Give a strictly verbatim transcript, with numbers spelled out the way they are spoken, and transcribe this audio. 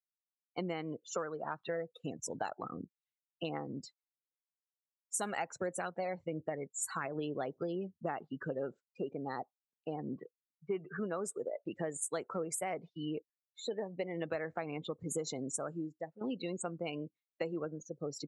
and then shortly after canceled that loan. And some experts out there think that it's highly likely that he could have taken that and did who knows with it, because like Chloe said, he should have been in a better financial position. So he was definitely doing something that he wasn't supposed to